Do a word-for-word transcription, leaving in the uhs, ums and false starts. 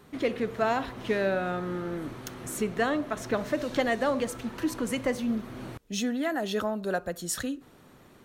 Quelque part que euh, c'est dingue parce qu'en fait au Canada on gaspille plus qu'aux États-Unis. Julia, la gérante de la pâtisserie,